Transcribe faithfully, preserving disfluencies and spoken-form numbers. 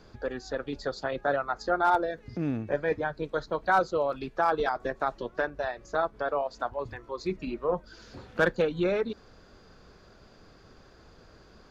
per il Servizio Sanitario Nazionale mm. e vedi anche in questo caso l'Italia ha dettato tendenza, però stavolta in positivo, perché ieri